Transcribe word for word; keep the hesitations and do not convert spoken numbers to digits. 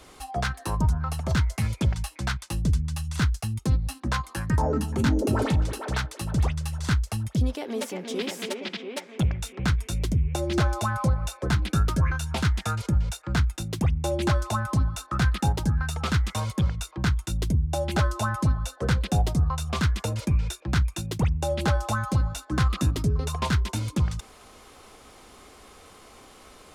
Can you get me some juice?